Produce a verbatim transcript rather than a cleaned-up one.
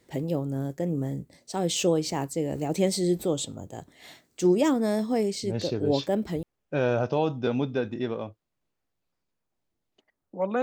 朋友呢跟你们稍微说一下这个聊天室是做什么的。主要呢会是ماشي يا我 باشا 跟朋友 آه، هتقعد مدة قد ايه بقى؟ والله